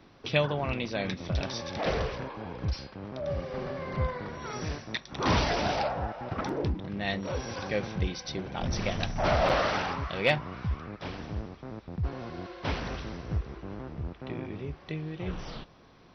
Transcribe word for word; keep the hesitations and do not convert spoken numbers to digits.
Kill the one on his own first. And then go for these two back together. There we go. Do-do-do-do.